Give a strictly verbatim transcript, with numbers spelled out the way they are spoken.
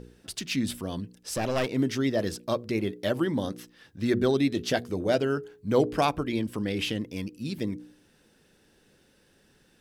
to choose from, satellite imagery that is updated every month, the ability to check the weather, know property information, and even